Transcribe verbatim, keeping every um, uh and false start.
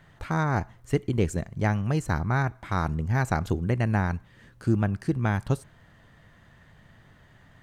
ถ้า Set Index เนี่ยยังไม่สามารถผ่านหนึ่งพันห้าร้อยสามสิบได้นานๆคือมันขึ้นมาทด